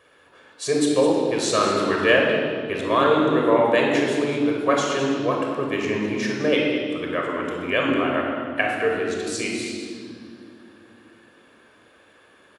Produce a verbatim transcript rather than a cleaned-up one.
Since both his sons were dead, his mind revolved anxiously the question what provision he should make for the government of the empire after his decease.